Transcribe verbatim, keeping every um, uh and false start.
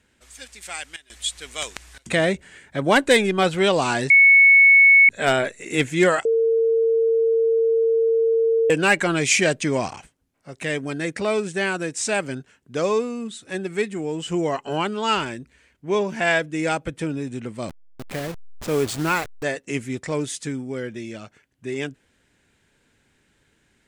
fifty-five minutes to vote. Okay? And one thing you must realize, uh, if you're, they're not going to shut you off. Okay? When they close down at seven, those individuals who are online will have the opportunity to vote. Okay? So it's not that if you're close to where the, uh, the